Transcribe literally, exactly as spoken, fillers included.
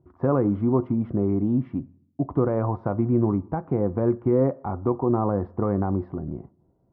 v celej živočíšnej ríši, u ktorého sa vyvinuli také veľké a dokonalé stroje na myslenie.